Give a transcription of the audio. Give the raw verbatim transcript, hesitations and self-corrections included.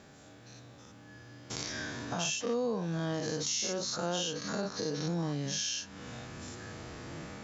А что он на этот счет скажет, как ты думаешь?